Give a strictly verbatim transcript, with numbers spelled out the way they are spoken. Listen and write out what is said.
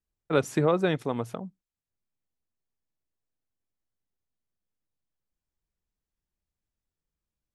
Ela, cirrose é uma inflamação?